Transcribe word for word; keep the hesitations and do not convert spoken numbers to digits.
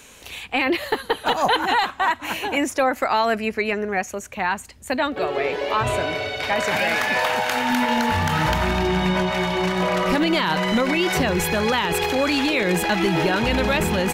And oh. in store for all of you for Young and Restless cast. So don't go away. Awesome. You guys are great. Coming up, Marie toasts the last forty years of the Young and the Restless.